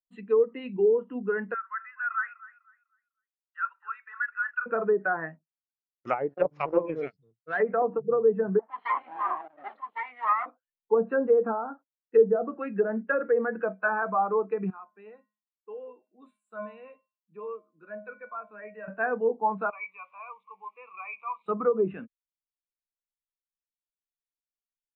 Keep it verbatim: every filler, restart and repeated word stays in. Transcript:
Security goes to grantor, what is the right? जब कोई payment grantor कर देता है, right of subrogation, right of subrogation, बिल्कुल सही जवाब। क्वेश्चन ये था कि जब कोई ग्रांटर पेमेंट करता है बारोर के बिहाफ पे, तो उस समय जो ग्रांटर के पास राइट जाता है वो कौन सा राइट जाता है? उसको बोलते हैं राइट ऑफ सब्रोगेशन।